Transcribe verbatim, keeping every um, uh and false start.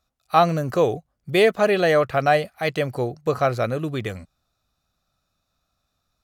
आं नोंखौ बे फारिलाइआव थानाय आइटेमखौ बोखारजानो लुबैदों।